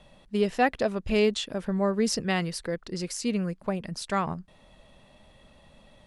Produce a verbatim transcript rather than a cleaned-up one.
The effect of a page of her more recent manuscript is exceedingly quaint and strong.